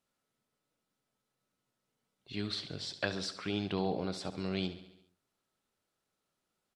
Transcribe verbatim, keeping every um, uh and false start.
Useless as a screen door on a submarine.